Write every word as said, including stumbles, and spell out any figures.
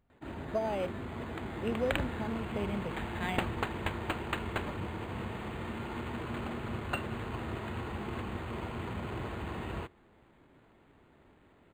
but it wasn't contemplating the time.